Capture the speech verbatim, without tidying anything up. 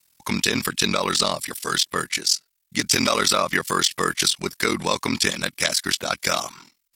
Welcome ten for ten dollars off your first purchase. Get ten dollars off your first purchase with code welcome ten at Caskers dot com.